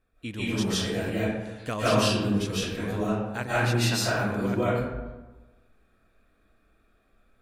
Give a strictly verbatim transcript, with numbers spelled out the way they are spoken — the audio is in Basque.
Irugusekariak, kaosu munduko sekretua, argisi zaharretuak.